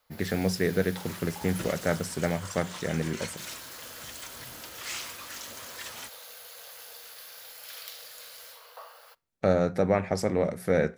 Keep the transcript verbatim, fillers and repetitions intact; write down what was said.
الجيش المصري يقدر يدخل فلسطين في وقتها، بس ده ما حصلش يعني للأسف. آه، طبعا حصل وقف